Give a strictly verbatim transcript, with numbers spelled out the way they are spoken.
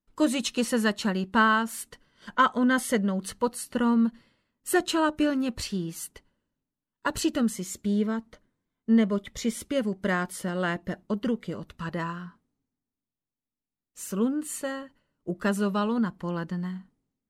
Kozičky se začaly pást a ona sednout pod strom začala pilně příst a přitom si zpívat, neboť při zpěvu práce lépe od ruky odpadá. Slunce ukazovalo na poledne.